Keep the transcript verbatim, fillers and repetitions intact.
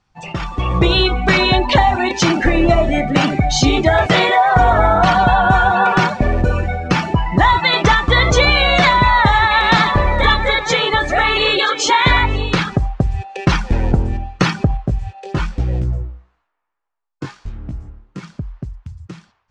Be free, encouraging creatively. She does it all. Loving Doctor Gina. Doctor Gina's Radio Chat.